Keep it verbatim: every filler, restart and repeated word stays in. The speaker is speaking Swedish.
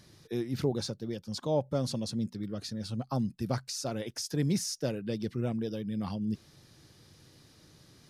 ifrågasätter vetenskapen, sådana som inte vill vaccinera, som är antivaxare, extremister, lägger programledaren in och han